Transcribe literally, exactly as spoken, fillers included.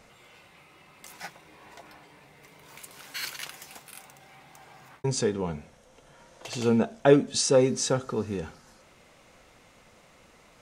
Inside one. This is on the outside circle here.